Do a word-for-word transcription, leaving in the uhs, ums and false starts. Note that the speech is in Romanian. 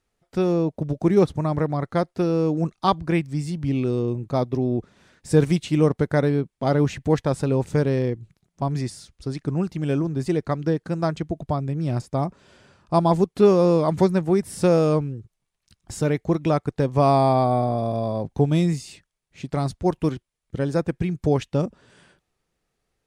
cu bucurie, o spun, am remarcat un upgrade vizibil în cadrul serviciilor pe care a reușit poșta să le ofere, v-am zis, să zic, în ultimele luni de zile, cam de când a început cu pandemia asta. Am avut, am fost nevoit să, să recurg la câteva comenzi și transporturi realizate prin poștă,